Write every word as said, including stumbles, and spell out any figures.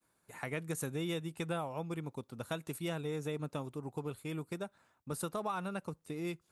حاجات جسدية دي كده عمري ما كنت دخلت فيها، اللي هي زي ما انت بتقول ركوب الخيل وكده. بس طبعا انا كنت ايه